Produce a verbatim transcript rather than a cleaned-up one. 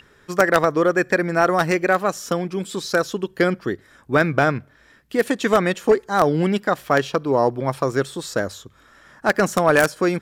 Os da gravadora determinaram a regravação de um sucesso do country, Wham Bam, que efetivamente foi a única faixa do álbum a fazer sucesso. A canção, aliás, foi